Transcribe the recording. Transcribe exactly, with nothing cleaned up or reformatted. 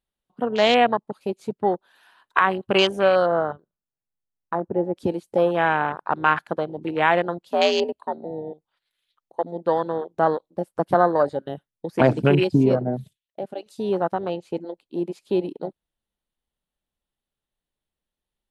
Problema, porque, tipo, a empresa a empresa que eles têm, a a marca da imobiliária, não quer ele como como dono da lo da daquela loja, né. Ou seja, É ele queria franquia, ti né. é franquia, exatamente. Ele não eles queri não